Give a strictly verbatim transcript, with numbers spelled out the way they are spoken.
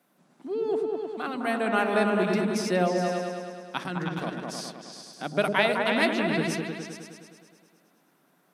Woo, Marlon Brando nine eleven, we didn't sell one hundred copies. Uh, but I imagine it's